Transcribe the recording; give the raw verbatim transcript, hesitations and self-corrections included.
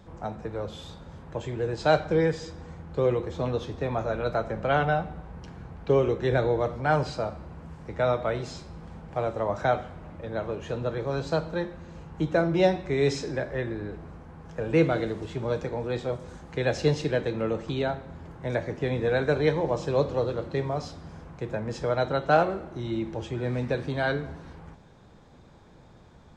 ante los posibles desastres, todo lo que son los sistemas de alerta temprana, todo lo que es la gobernanza de cada país para trabajar en la reducción de riesgo de desastre, y también, que es la, el, el lema que le pusimos a este congreso, que la ciencia y la tecnología en la gestión integral de riesgo, va a ser otro de los temas que también se van a tratar, y posiblemente al final